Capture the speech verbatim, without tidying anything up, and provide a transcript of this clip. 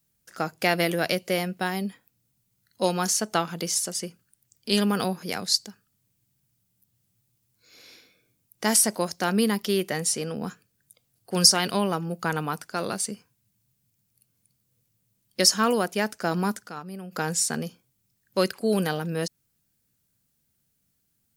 Jatka kävelyä eteenpäin omassa tahdissasi ilman ohjausta. Tässä kohtaa minä kiitän sinua, kun sain olla mukana matkallasi. Jos haluat jatkaa matkaa minun kanssani, voit kuunnella myös